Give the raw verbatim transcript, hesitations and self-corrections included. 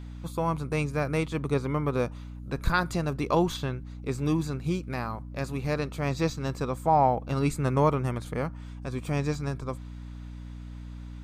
storms and things of that nature, because remember the the content of the ocean is losing heat now as we head and transition into the fall, at least in the northern hemisphere, as we transition into the